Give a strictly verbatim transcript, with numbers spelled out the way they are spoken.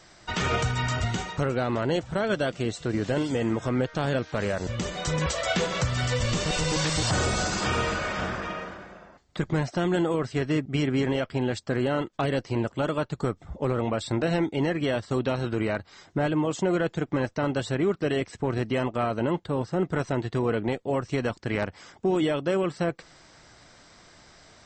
Programmani Pragadagi studiodan men Muhammed Tahir alıp barýaryn. Türkmenistan bilen Orsiýada bir-birini ýakynlaşdyrýan aýratynlyklar gaty köp. Olaryň başynda hem energiýa sowdasy durýar. Ma'lum bolşuna görä Türkmenistan daşary ýurtlara eksport edýän gazynyň doksan prosent töweregini Orsiýada akdyrýar. Bu ýagdaý bolsa